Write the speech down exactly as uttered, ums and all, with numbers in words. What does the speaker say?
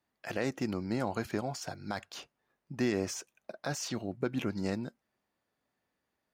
Elle a été nommée en référence à Makh, déesse assyro-babylonienne.